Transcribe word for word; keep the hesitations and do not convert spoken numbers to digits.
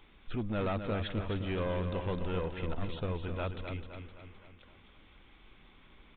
trudne lata, jeśli chodzi o dochody, o finanse, o wydatki.